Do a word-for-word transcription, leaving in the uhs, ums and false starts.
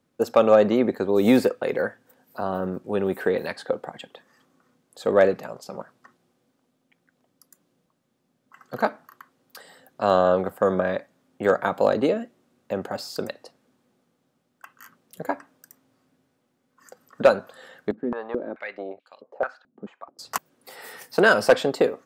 this bundle I D because we'll use it later um, when we create an Xcode project. So write it down somewhere. Okay. Um, confirm my your Apple I D and press submit. Okay. We're done. We created a new app I D called test pushbots. So now section two.